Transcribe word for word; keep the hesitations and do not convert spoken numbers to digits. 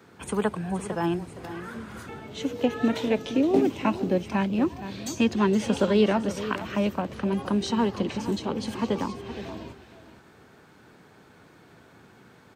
احسبوا لكم هو سبعين. شوفوا كيف مرة كيوت. حاخده التالية، هي طبعا لسه صغيرة بس حيقعد كمان كم شهر تلبس ان شاء الله. شوف هذا ده